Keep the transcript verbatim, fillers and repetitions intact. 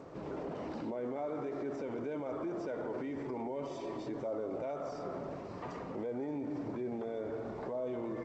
Mai mare decât să vedem atâția copii frumoși și talentați venind din Clujul